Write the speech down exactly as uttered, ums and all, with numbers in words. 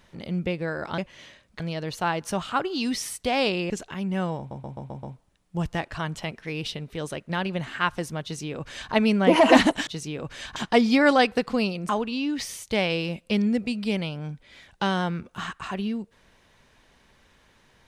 and bigger on, on the other side. So how do you stay? Because I know what that content creation feels like, not even half as much as you. I mean, like, yeah. much as you. Uh, you're like the queen. How do you stay in the beginning? Um, how do you